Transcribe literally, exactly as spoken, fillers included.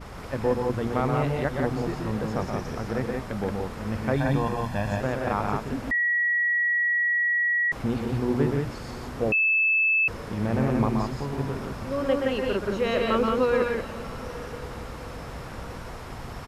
Ebot, zajímá mě, jak moc si Rondesantis a Greg Ebot nechají do své práce knih mluvit spolu jménem Mumsford? No nechají, protože Mumsford